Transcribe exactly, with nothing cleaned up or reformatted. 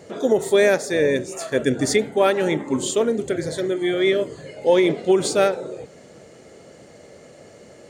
Como fue hace setenta y cinco años, impulsó la industrialización del Biobío, hoy impulsa